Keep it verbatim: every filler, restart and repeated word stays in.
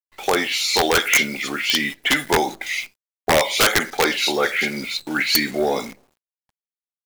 place selections receive two votes, while second place selections receive one.